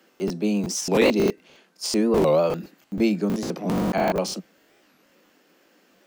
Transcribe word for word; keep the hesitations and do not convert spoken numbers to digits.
is being slated to uh, be going to play at WrestleMania.